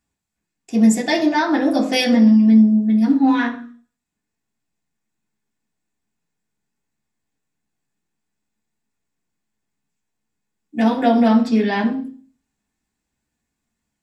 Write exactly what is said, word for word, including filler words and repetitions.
Thì mình sẽ tới những đó mình uống cà phê, mình mình mình ngắm hoa. Đúng đúng đúng, chiều lắm.